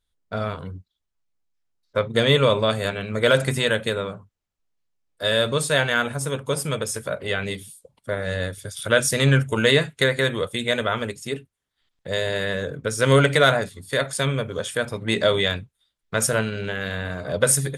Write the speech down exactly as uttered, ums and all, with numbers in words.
اه. طب جميل والله، يعني المجالات كتيرة كده بقى. آه بص، يعني على حسب القسم، بس في يعني في, في خلال سنين الكلية كده كده بيبقى فيه جانب عمل كتير. آه بس زي ما بقول لك كده، على- في في أقسام ما بيبقاش فيها تطبيق قوي يعني. مثلا آه بس في